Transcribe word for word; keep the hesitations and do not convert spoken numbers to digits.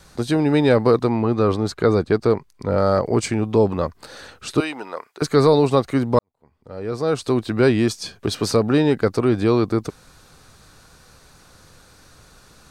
Но, тем не менее, об этом мы должны сказать. Это э, очень удобно. Что именно? Ты сказал, нужно открыть банку. Я знаю, что у тебя есть приспособление, которое делает это